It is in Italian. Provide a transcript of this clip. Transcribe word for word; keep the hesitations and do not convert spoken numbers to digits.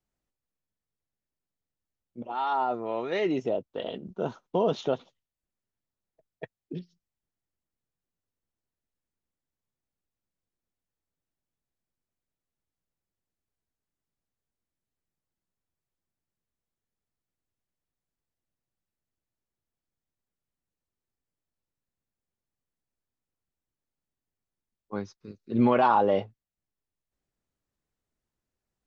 Bravo, vedi sei attento. Molto attento. Poi, aspetta, il morale.